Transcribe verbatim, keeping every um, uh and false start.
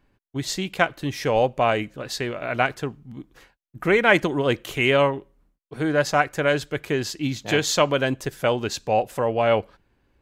we see Captain Shaw by, let's say, an actor. Gray and I don't really care who this actor is because he's yeah. just someone in to fill the spot for a while.